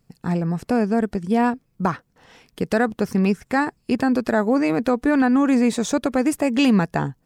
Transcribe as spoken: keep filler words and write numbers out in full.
Αλλά με αυτό εδώ ρε παιδιά, μπα. Και τώρα που το θυμήθηκα, ήταν το τραγούδι με το οποίο νανούριζε η Σωσό το παιδί στα εγκλήματα.